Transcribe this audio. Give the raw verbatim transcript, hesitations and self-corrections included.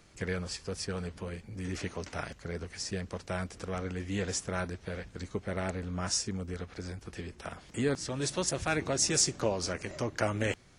creano situazioni poi di difficoltà. Credo che sia importante trovare le vie e le strade per recuperare il massimo di rappresentatività. Io sono disposto a fare qualsiasi cosa che tocca a me.